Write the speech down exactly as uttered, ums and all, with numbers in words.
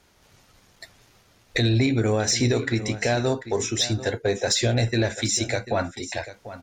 El libro ha sido criticado por sus interpretaciones de la física cuántica.